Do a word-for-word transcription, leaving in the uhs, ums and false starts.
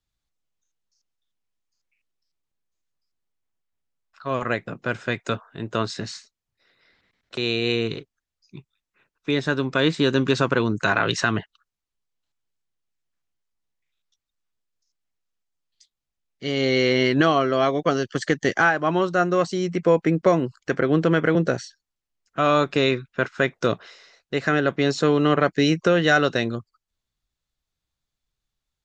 Correcto, perfecto. Entonces, ¿qué piensas de un país? Y yo te empiezo a preguntar, avísame. Eh, no, lo hago cuando después que te... Ah, vamos dando así tipo ping pong. Te pregunto, me preguntas. Ok, perfecto. Déjame lo pienso uno rapidito, ya lo tengo.